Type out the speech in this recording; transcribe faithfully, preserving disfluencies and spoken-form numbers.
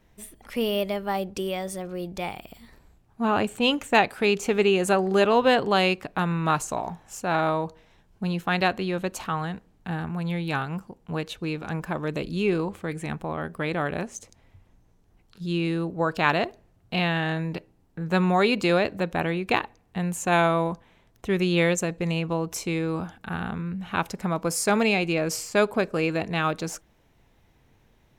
creative ideas every day? Well, I think that creativity is a little bit like a muscle. So when you find out that you have a talent um, when you're young, which we've uncovered that you, for example, are a great artist, you work at it, and the more you do it, the better you get. And so through the years, I've been able to um, have to come up with so many ideas so quickly that now it just